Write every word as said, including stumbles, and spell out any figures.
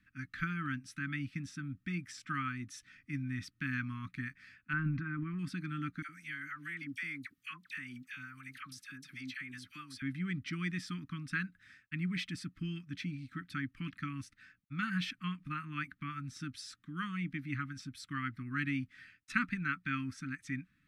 occurrence. They're making some big strides in this bear market, and uh, we're also going to look at you know a really big update uh, when it comes to, to VeChain as well. So if you enjoy this sort of content and you wish to support the Cheeky Crypto podcast, mash up that like button, subscribe if you haven't subscribed already, tap in that bell, selecting